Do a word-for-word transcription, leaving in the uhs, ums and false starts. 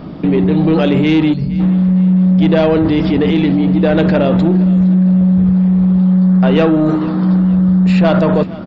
mai dimbin alheri, gida wanda yake na ilimi, gida na karatu. A yau sha takwas